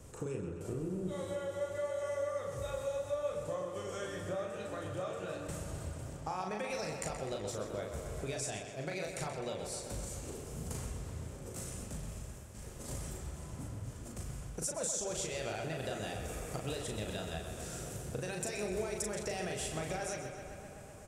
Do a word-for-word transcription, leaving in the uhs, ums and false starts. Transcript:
Quilku. Uh, maybe get like a couple levels real quick. What you guys think? Maybe get a couple levels. It's the most soy shit ever. I've never done that. I've literally never done that. But then I'm taking way too much damage. My guy's like